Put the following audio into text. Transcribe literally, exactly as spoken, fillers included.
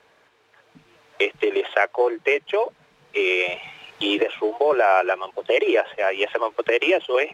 este, le sacó el techo eh, y derrumbó la, la mampostería, o sea, y esa mampostería eso es